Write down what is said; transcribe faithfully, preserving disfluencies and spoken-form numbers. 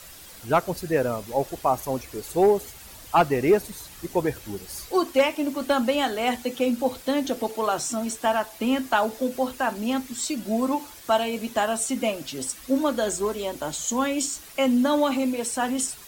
já considerando a ocupação de pessoas, adereços e coberturas. O técnico também alerta que é importante a população estar atenta ao comportamento seguro para evitar acidentes. Uma das orientações é não arremessar